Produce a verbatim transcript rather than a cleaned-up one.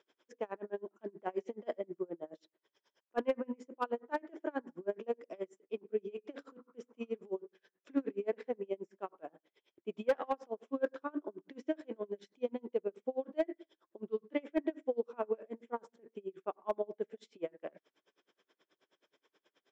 beskerming aan duisende inwoners. Wanneer munisipaliteite verantwoordelik is en projekte goed bestuur word, floreer gemeenskappe. Die D A sal voortgaan om toesig en ondersteuning te bevorder om doeltreffende volgehoue infrastruktuur vir almal te verseker.